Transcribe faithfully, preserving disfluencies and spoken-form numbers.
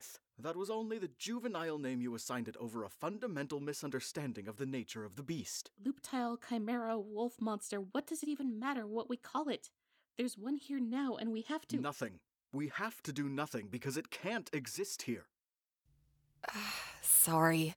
That was only the juvenile name you assigned it over a fundamental misunderstanding of the nature of the beast. Luptile, chimera, wolf monster, what does it even matter what we call it? There's one here now, and we have to— Nothing. We have to do nothing because it can't exist here. Sorry.